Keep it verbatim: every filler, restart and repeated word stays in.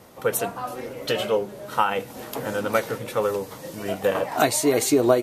puts a digital high, and then the microcontroller will read that. I see, I see a light